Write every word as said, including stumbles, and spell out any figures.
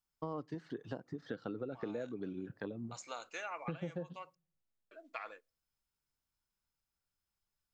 آه تفرق، لأ تفرق خلّي بالك اللعب ما بالكلام ده. أصل هتلعب عليَّ بقى وتقعد اتكلمت عليَّ.